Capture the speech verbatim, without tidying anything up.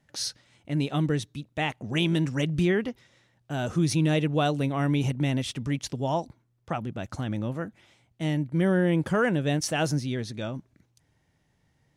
and the Umbers beat back Raymond Redbeard, uh, whose united wildling army had managed to breach the wall, probably by climbing over. And mirroring current events thousands of years ago,